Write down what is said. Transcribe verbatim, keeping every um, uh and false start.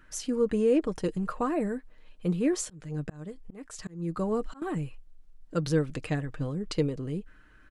So you will be able to inquire and hear something about it next time you go up high," observed the caterpillar timidly.